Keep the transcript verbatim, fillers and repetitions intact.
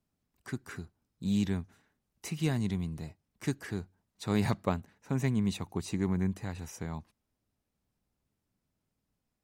크크. 이 이름 특이한 이름인데 크크. 저희 아빤 선생님이셨고 지금은 은퇴하셨어요.